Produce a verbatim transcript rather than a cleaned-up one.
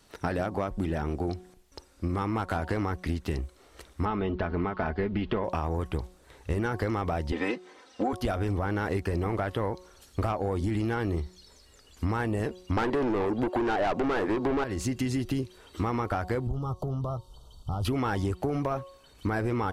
ale agwa bilango mama ka ke ma kriten mama ntake maka ke bito awoto ena ke mabajeve wuti avemvana ekenonga to nga o yilinane mane mande no bukuna ya buma eve buma le city city mama ka ke buma kumba azuma ye kumba ma eve ma